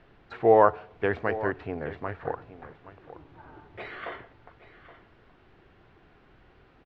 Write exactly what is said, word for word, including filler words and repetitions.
four, there's my thirteen, there's my four.